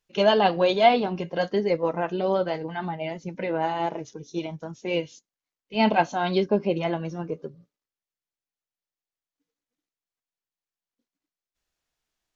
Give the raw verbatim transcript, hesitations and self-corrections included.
queda la huella y aunque trates de borrarlo de alguna manera, siempre va a resurgir. Entonces, tienen razón, yo escogería lo mismo que tú.